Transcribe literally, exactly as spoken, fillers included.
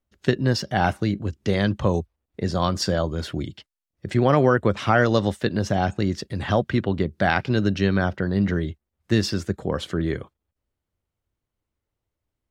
Fitness Athlete with Dan Pope is on sale this week. If you want to work with higher level fitness athletes and help people get back into the gym after an injury, this is the course for you.